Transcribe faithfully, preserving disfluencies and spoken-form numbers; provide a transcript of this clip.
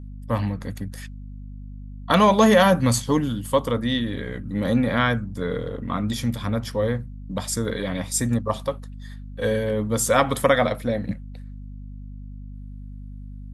فاهمك اكيد. انا والله قاعد مسحول الفتره دي، بما اني قاعد آه، ما عنديش امتحانات شويه، بحسد يعني احسدني براحتك. آه، بس قاعد بتفرج على افلام يعني.